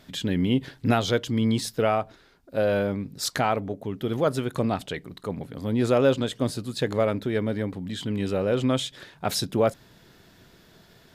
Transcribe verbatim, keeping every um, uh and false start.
na rzecz ministra e, skarbu kultury, władzy wykonawczej, krótko mówiąc. No, niezależność, konstytucja gwarantuje mediom publicznym niezależność, a w sytuacji